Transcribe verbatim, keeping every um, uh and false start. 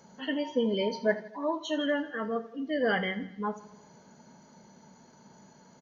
Service English, but all children above kindergarten must